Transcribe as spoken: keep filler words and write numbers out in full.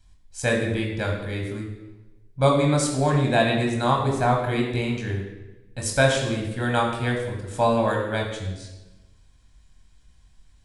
said the big duck gravely. "But we must warn you that it is not without great danger, especially if you're not careful to follow our directions."